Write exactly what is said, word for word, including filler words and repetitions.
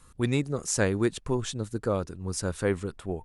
We need not say which portion of the garden was her favourite walk.